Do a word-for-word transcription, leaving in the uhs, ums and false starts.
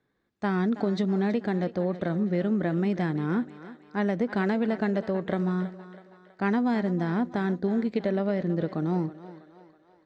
தான் கொஞ்சம் முன்னாடி கண்ட தோற்றம் வெறும் பிரம்மைதானா அல்லது கனவுல கண்ட தோற்றமா? கனவா இருந்தா தான் தூங்கிக்கிட்டளவா இருந்திருக்கணும்.